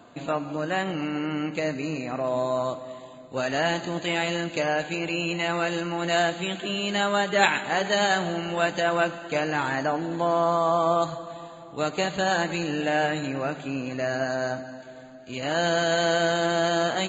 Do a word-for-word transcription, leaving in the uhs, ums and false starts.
فضلا كبيرا ولا تطع الكافرين والمنافقين ودع أذاهم وتوكل على الله وكفى بالله وكيلا. يا